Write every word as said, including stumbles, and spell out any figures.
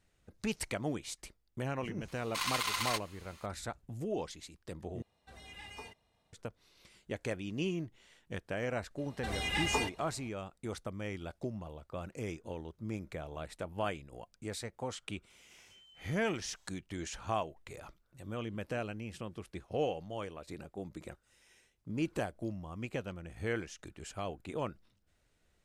Pitkä muisti. Mehän olimme täällä Markus Maulavirran kanssa vuosi sitten puhumassa. Ja kävi niin, että eräs kuuntelija kysyi asiaa, josta meillä kummallakaan ei ollut minkäänlaista vainua. Ja se koski hölskytyshaukea. Ja me olimme täällä niin sanotusti hoomoilla siinä kumpikin. Mitä kummaa, mikä tämmöinen hölskytyshauki on?